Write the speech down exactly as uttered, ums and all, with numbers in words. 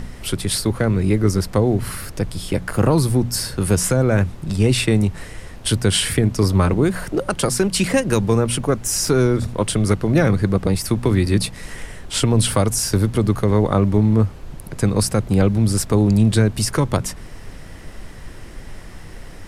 Przecież słuchamy jego zespołów takich jak Rozwód, Wesele, Jesień, czy też Święto Zmarłych, no a czasem cichego, bo na przykład, o czym zapomniałem chyba Państwu powiedzieć, Szymon Szwarc wyprodukował album, ten ostatni album zespołu Ninja Episkopat.